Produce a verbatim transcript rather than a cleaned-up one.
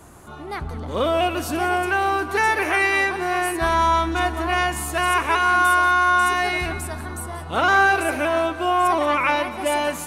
نقلة ارسل وترحيبنا مثل السحايب ارحبوا عد